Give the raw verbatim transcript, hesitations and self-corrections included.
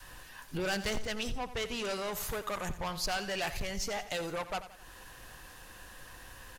Durante este mismo periodo fue corresponsal de la agencia Europa